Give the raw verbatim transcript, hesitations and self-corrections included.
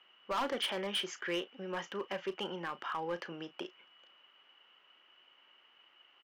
While the challenge is great, we must do everything in our power to meet it.